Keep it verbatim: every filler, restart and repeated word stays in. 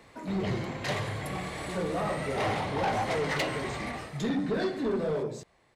You love those. Do good through those.